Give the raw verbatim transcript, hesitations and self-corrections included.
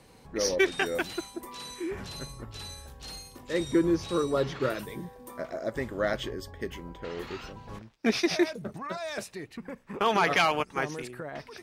Go up again. Thank goodness for ledge grabbing. I, I think Ratchet is pigeon-toed or something. Blast it! Oh my god, what am I seeing? Crack.